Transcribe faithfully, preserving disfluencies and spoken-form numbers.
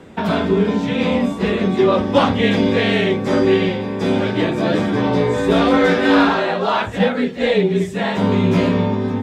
My blue jeans didn't do a fucking thing for me. Against the rules, so I watched everything you sent me.